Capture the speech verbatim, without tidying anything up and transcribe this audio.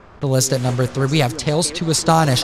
The list at number three, we have Tales to Astonish.